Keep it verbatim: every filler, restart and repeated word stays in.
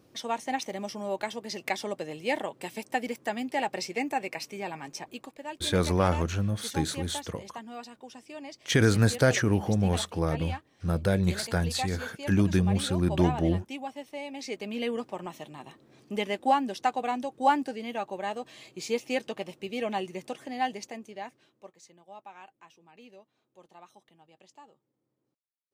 En Bárcenas tenemos un nuevo caso, que es el caso López del Hierro, que afecta directamente a la presidenta de Castilla-La Mancha. Все злагоджено в стислий строк. Через нестачу рухомого складу на дальніх станціях люди мусили добу siete mil euros por no hacer nada. ¿Desde cuándo está cobrando? ¿Cuánto dinero ha cobrado? Y si es cierto que despidieron al director general de esta entidad porque se negó a pagar a su marido por trabajos que no había prestado.